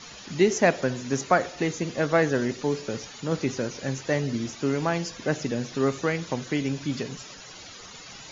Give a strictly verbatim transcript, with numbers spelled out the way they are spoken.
This happens despite placing advisory posters, notices and standees to remind residents to refrain from feeding pigeons.